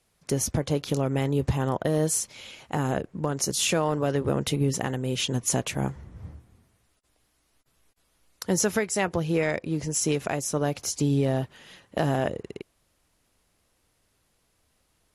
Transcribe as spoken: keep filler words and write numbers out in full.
this particular menu panel is uh, once it's shown, whether we want to use animation, et cetera. And so, for example, here you can see if I select the uh, uh,